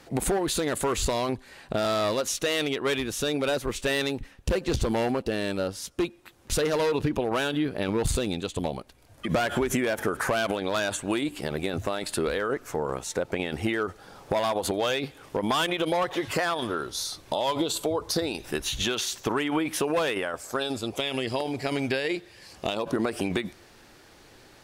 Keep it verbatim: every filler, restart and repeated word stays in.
Before we sing our first song, uh, let's stand and get ready to sing. But as we're standing, take just a moment and uh, speak, say hello to the people around you, and we'll sing in just a moment. Be back with you after traveling last week. And again, thanks to Eric for uh, stepping in here while I was away. Remind you to mark your calendars. August fourteenth. It's just three weeks away, our Friends and Family Homecoming Day. I hope you're making big